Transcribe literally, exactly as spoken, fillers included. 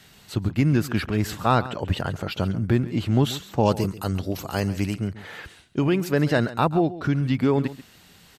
zu Beginn des Gesprächs fragt, ob ich einverstanden bin. Ich muss vor dem Anruf einwilligen. Übrigens, wenn ich ein Abo kündige und